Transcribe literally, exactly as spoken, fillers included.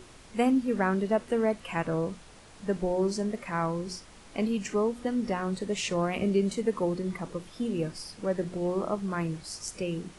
Then he rounded up the red cattle, the bulls and the cows, and he drove them down to the shore and into the golden cup of Helios, where the bull of Minos stayed.